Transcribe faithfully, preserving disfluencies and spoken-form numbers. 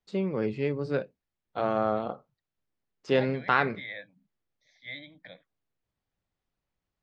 进委屈不是，呃，它有一煎蛋。点谐音梗。